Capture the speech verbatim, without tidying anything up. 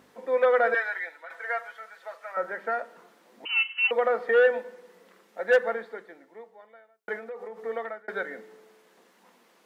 టూలో కూడా అదే జరిగింది. మంత్రి గారి దృష్టికి తీసుకొస్తున్నాను అధ్యక్ష, కూడా సేమ్ అదే పరిస్థితి వచ్చింది. గ్రూప్ వన్ లో ఎలా జరిగిందో గ్రూప్ టూలో కూడా అదే జరిగింది.